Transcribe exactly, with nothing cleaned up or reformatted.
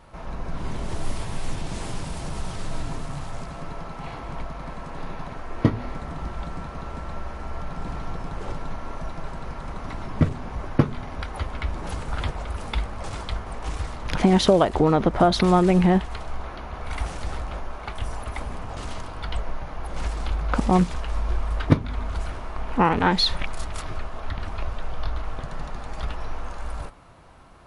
I think I saw like one other person landing here. Come on. Alright, nice.